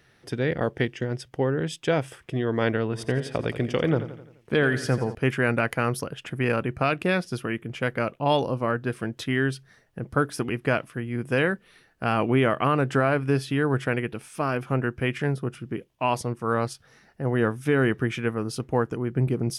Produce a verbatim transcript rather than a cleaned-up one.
Today, our Patreon supporters. Jeff, can you remind our listeners how they can join them? Very simple. Patreon.com slash Triviality Podcast is where you can check out all of our different tiers and perks that we've got for you there. Uh, we are on a drive this year. We're trying to get to five hundred patrons, which would be awesome for us. And we are very appreciative of the support that we've been given